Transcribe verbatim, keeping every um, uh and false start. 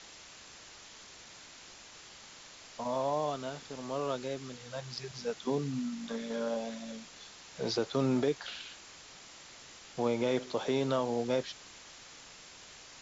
اه انا اخر مرة جايب من هناك زيت زيتون، آه، زيتون بكر، وجايب طحينة وجايب